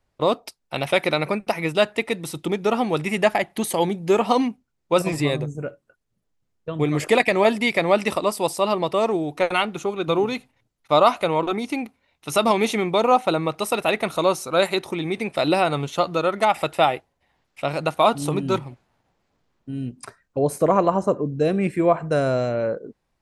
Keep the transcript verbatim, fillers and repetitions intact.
روت، انا فاكر انا كنت احجز لها التيكت ب ستمائة درهم، والدتي دفعت تسعمائة درهم يا وزن نهار زياده. ازرق، يا نهار والمشكله كان والدي كان والدي خلاص وصلها المطار وكان عنده شغل أزرق. ضروري، فراح كان وراه ميتنج، فسابها ومشي من بره. فلما اتصلت عليه كان خلاص رايح يدخل الميتنج، فقال لها انا مش هقدر ارجع فادفعي، فدفعوها تسعمائة امم درهم. امم هو الصراحه اللي حصل قدامي في واحده